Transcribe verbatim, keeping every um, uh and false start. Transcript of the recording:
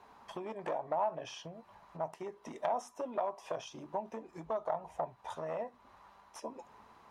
frühen Germanischen markiert die erste Lautverschiebung den Übergang vom Prä- zum